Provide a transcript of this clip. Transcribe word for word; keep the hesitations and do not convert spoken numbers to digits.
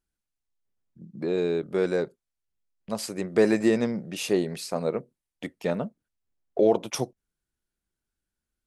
Ee, böyle nasıl diyeyim, belediyenin bir şeyiymiş sanırım, dükkanı. Orada çok